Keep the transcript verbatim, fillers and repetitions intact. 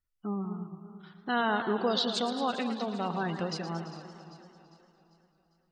嗯，那如果是周末运动的话，你都喜欢